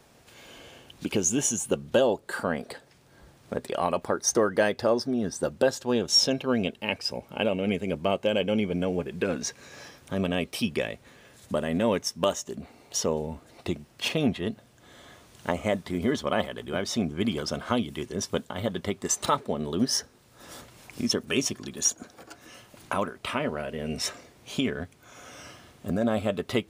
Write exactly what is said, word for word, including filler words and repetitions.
because this is the bell crank that the auto parts store guy tells me is the best way of centering an axle. I don't know anything about that. I don't even know what it does. I'm an I T guy, but I know it's busted. So to change it, I had to, here's what I had to do. I've seen videos on how you do this, but I had to take this top one loose. These are basically just outer tie rod ends here. And then I had to take